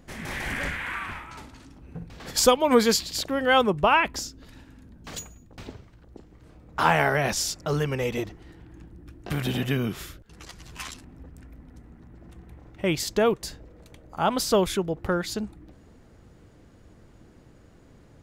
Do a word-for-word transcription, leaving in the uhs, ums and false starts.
Someone was just screwing around the box. I R S eliminated. Boo-doo-doo-doof. Hey, Stoat. I'm a sociable person.